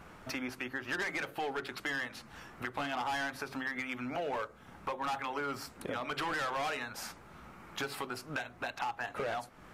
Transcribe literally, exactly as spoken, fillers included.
T V speakers. You're going to get a full, rich experience. If you're playing on a higher-end system, you're going to get even more, but we're not going to lose yeah. you know, a majority of our audience just for this that, that top end. Correct. You know?